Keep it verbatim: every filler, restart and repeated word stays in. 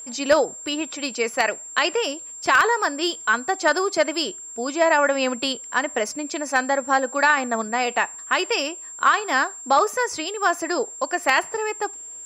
జిలో PhD చేశారు. అయితే చాలా మంది అంత చదువు చదివి పూజారి అవడం ఏమిటి అని ప్రశ్నించిన సందర్భాలు కూడా ఆయన ఉన్నాయట. అయితే ఆయన బహుశా శ్రీనివాసుడు ఒక శాస్త్రవేత్త